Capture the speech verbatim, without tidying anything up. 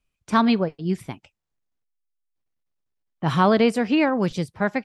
Tell me what you think. The holidays are here, which is perfect